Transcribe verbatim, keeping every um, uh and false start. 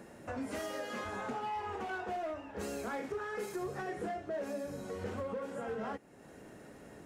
I try to accept it.